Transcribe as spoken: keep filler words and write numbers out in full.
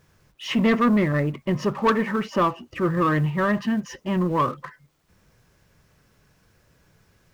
She never married and supported herself through her inheritance and work.